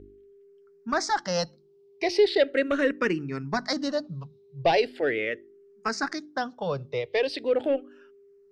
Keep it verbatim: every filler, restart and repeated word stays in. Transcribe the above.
Masakit kasi syempre mahal pa rin yun, but I didn't buy for it. Masakit ng konti. Pero siguro kung